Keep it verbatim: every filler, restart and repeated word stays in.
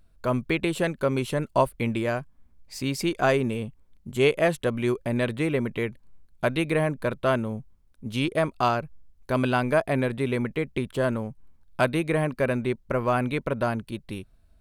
competition commission of India ਸੀ ਸੀ ਆਈ ਨੇ ਜੇ S W energy limited ਅਧਿਗ੍ਰਹਿਣਕਰਤਾ ਨੂੰ ਜੀ M R Kamalanga energy limited ਟੀਚਾ ਨੂੰ ਅਧਿਗ੍ਰਹਿਣ ਕਰਨ ਦੀ ਪ੍ਰਵਾਨਗੀ ਪ੍ਰਦਾਨ ਕੀਤੀ